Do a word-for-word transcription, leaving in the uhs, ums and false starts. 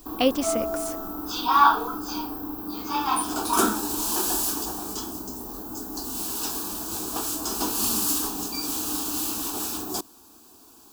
eighty-six.